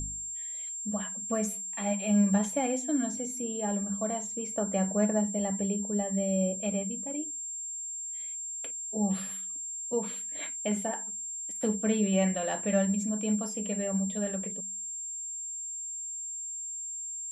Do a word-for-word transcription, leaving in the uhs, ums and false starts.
Buah, pues, ah, en base a eso, no sé si a lo mejor has visto o te acuerdas de la película de Hereditary. Uf, uf, esa sufrí viéndola, pero al mismo tiempo sí que veo mucho de lo que tú